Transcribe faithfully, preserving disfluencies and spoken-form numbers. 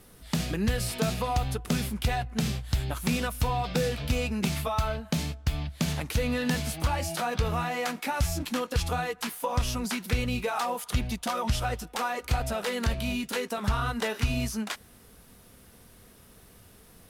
Ministerworte prüfen Ketten nach Wiener Vorbild gegen die Qual. Ein Klingel nennt es Preistreiberei, an Kassen knurrt der Streit. Die Forschung sieht weniger Auftrieb, die Teuerung schreitet breit. Katharenergie dreht am Hahn der Riesen.